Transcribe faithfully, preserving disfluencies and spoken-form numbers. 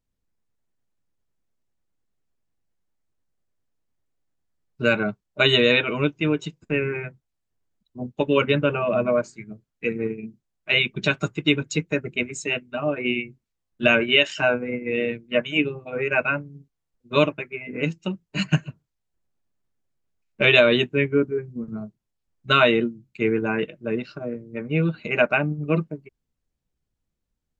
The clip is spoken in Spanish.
Claro. Oye, voy a ver un último chiste, un poco volviendo a lo, a lo básico. Eh, ¿hay escuchado estos típicos chistes de que dicen, no? Y la vieja de mi amigo era tan gorda que esto. Mira, yo tengo, tengo uno. No, y el, que la, la vieja de mi amigo era tan gorda